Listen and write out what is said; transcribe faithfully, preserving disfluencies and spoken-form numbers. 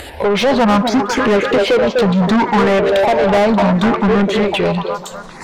Aux Jeux olympiques, la spécialiste du dos enlève trois médailles dont deux en individuel.